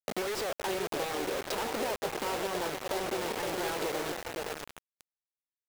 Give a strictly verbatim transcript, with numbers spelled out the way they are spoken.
boys are ungrounded. Talk about the problem of them being ungrounded and